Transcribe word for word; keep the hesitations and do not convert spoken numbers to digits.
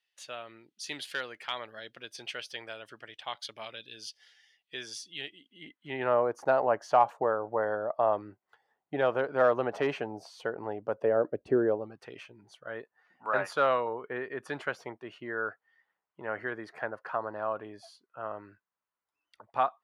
um, seems fairly common, right? But it's interesting that everybody talks about it. Is is you, you, you know, it's not like software where um, you know there there are limitations certainly, but they aren't material limitations, right? Right. And so it, it's interesting to hear, you know, hear these kind of commonalities um, pop